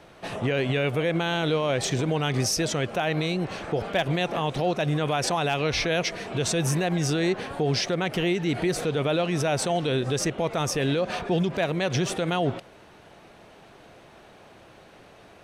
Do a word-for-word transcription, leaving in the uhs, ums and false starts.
Il y a, il y a vraiment, là, excusez mon anglicisme, un timing pour permettre, entre autres, à l'innovation, à la recherche, de se dynamiser pour justement créer des pistes de valorisation de, de ces potentiels-là pour nous permettre justement au